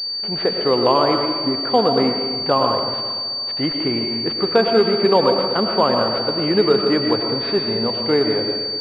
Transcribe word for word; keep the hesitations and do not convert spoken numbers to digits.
Sector alive, the economy dies. Steve Keen is Professor of Economics and Finance at the University of Western Sydney in Australia.